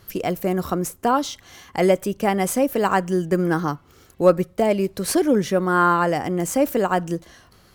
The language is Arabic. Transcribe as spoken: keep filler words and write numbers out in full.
في ألفين وخمسة عشر التي كان سيف العدل ضمنها، وبالتالي تصر الجماعة على أن سيف العدل